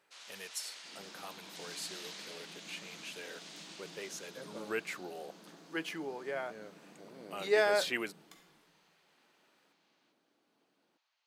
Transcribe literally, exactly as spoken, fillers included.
and it's uncommon for a serial killer to change their, what they said, ritual. Ritual, yeah. Yeah. Uh, yeah. Because she was